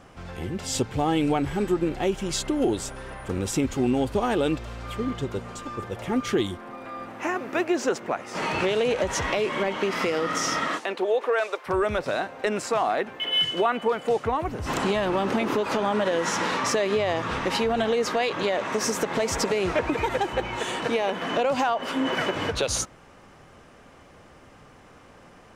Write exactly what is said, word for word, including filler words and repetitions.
and supplying one hundred eighty stores from the central North Island through to the tip of the country. How big is this place? Really, it's eight rugby fields. And to walk around the perimeter inside, one point four kilometres? Yeah, one point four kilometres. So yeah, if you want to lose weight, yeah, this is the place to be. Yeah, it'll help. Just